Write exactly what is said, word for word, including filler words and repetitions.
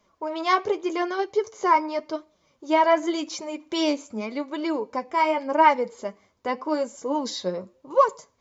У меня определенного певца нету. Я различные песни люблю, какая нравится, такую слушаю. Вот.